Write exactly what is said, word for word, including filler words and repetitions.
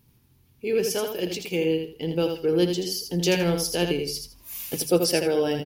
He was self-educated in both religious and general studies and spoke several languages.